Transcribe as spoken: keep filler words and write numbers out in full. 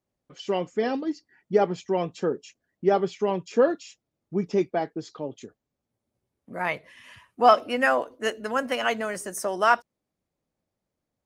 strong families, you have a strong church. You have a strong church, we take back this culture. Right. Well, you know, the, the one thing I noticed at Soul Optimist